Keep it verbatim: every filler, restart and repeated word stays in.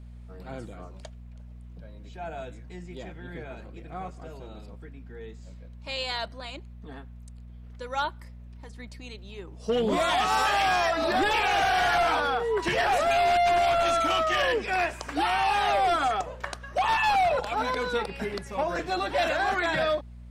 I've died. Shoutouts, Izzy yeah, Chavarria, Ethan oh, Costello, Brittany Grace. Okay. Hey, uh, Blaine. Yeah. The Rock has retweeted you. Holy yes! Yeah! Yeah! Yes! Yes! Yeah! Woo! I'm gonna go take a pee and celebrate. Holy, look at it. There we go.